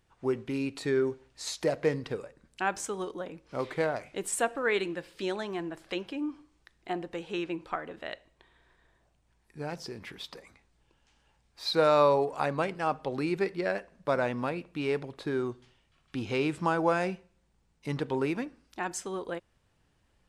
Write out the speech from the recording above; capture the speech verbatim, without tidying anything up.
would be to step into it. Absolutely. Okay. It's separating the feeling and the thinking and the behaving part of it. That's interesting. So I might not believe it yet, but I might be able to behave my way into believing? Absolutely.